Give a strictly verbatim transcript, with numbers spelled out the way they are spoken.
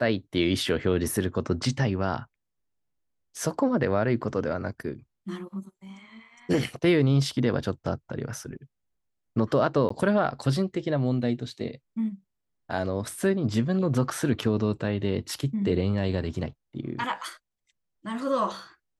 たいっていう意思を表示すること自体は、そこまで悪いことではなく、なるほどね。っていう認識ではちょっとあったりはするのと、あと、これは個人的な問題として、うん、あの、普通に自分の属する共同体でチキって恋愛ができないっていう。うん、あら、なるほど。